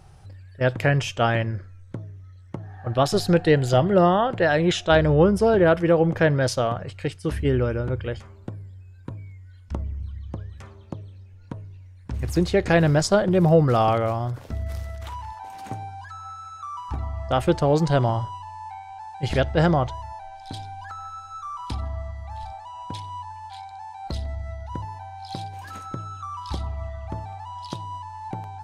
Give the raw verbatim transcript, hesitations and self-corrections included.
Der hat keinen Stein. Und was ist mit dem Sammler, der eigentlich Steine holen soll? Der hat wiederum kein Messer. Ich krieg zu viel, Leute, wirklich. Jetzt sind hier keine Messer in dem Home-Lager. Dafür tausend Hämmer. Ich werde behämmert.